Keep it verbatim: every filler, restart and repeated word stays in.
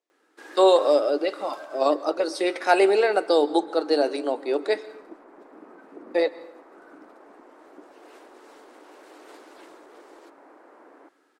तो देखो, अगर सीट खाली मिले ना तो बुक कर देना तीनों की। ओके फिर